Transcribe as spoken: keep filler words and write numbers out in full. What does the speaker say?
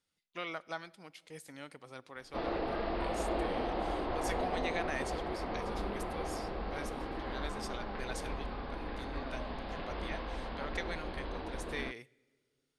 Lo la lamento mucho que hayas tenido que pasar por eso, la verdad. Este, no sé cómo llegan a esos, pues, a esos puestos, a esos niveles de, sala- de la salud cuando tienen tan poca empatía, pero qué bueno que encontraste